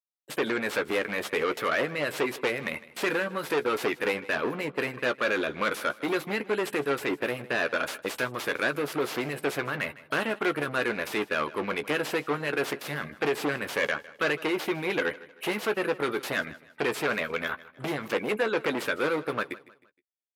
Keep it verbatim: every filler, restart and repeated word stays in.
De lunes a viernes de ocho a eme a seis pe eme. Cerramos de doce y treinta a una y treinta para el almuerzo. Y los miércoles de doce y treinta a dos. Estamos cerrados los fines de semana. Para programar una cita o comunicarse con la recepción, presione cero. Para Casey Miller, jefa de reproducción, presione uno. Bienvenido al localizador automático.